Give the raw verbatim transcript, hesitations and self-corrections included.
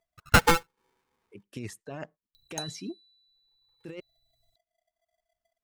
que está casi tres